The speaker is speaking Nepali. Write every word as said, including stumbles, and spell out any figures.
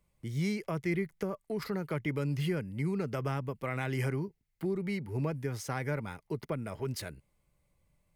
यी अतिरिक्त उष्णकटिबन्धीय न्यून दबाव प्रणालीहरू पूर्वी भूमध्य सागरमा उत्पन्न हुन्छन्।